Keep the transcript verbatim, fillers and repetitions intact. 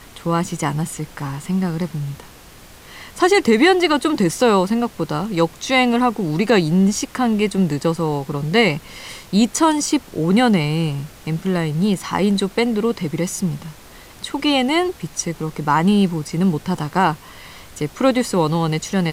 좋아하시지 않았을까 생각을 해봅니다. 사실 데뷔한 지가 좀 됐어요. 생각보다. 역주행을 하고 우리가 인식한 게 좀 늦어서 그런데 이천십오 년에 엠플라잉이 사 인조 밴드로 데뷔를 했습니다. 초기에는 빛을 그렇게 많이 보지는 못하다가 이제 프로듀스 백일에 출연했던